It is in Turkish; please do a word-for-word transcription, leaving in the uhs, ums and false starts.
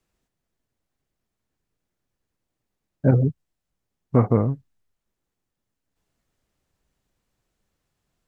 Evet. Hı hı.